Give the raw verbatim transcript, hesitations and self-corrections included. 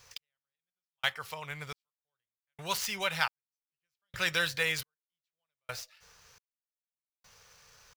microphone into the recording, and we'll see what happens. Because frankly, there's days where each one of us